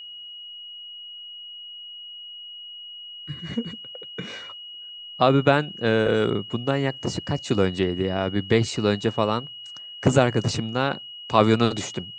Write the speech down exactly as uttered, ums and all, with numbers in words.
Abi ben e, bundan yaklaşık kaç yıl önceydi ya? Bir beş yıl önce falan kız arkadaşımla pavyona düştüm.